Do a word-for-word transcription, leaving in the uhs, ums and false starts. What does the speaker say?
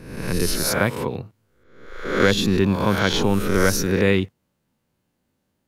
and disrespectful. Gretchen didn't contact Sean for the rest of the day.